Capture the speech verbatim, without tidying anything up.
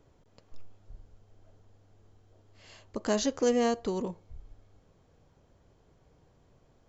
покажи клавиатуру